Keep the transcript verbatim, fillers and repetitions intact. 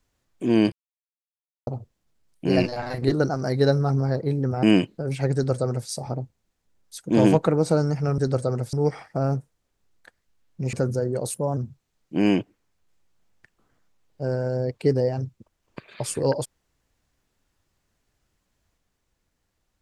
امم. امم. يعني عاجلا ام اجلا مهما ايه اللي معاك، امم. مفيش حاجه تقدر تعملها في الصحراء. بس كنت امم. بفكر مثلا ان احنا نقدر تعملها في نروح آه، نشتت زي اسوان. امم. آه كده يعني. أسوان.